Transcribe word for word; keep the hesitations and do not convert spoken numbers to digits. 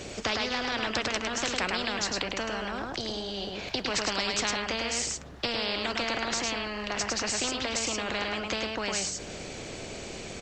Está ayudando a no perdernos el camino, sobre todo, ¿no? Y, y pues como he dicho antes, eh, no quedarnos en las cosas simples, sino realmente pues